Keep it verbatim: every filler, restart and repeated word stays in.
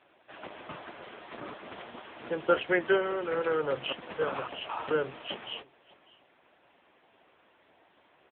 Can't touch me, no, no, no, no.